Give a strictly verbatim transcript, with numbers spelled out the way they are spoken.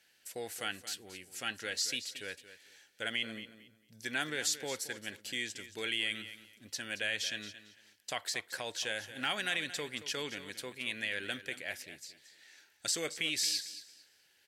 forefront or front row seat to it. But I mean, the number of sports that have been accused of bullying, intimidation, toxic culture, and now we're not even talking children, we're talking in their Olympic athletes. I saw a piece